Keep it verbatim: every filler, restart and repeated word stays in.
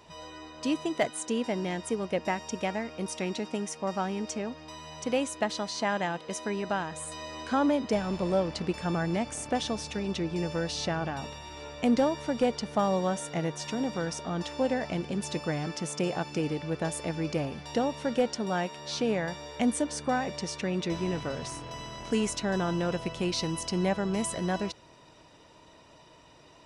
Do you think that Steve and Nancy will get back together in Stranger Things four Volume two? Today's special shout-out is for your boss. Comment down below to become our next special Stranger Universe shout-out. And don't forget to follow us at Extraniverse on Twitter and Instagram to stay updated with us every day. Don't forget to like, share, and subscribe to Stranger Universe. Please turn on notifications to never miss another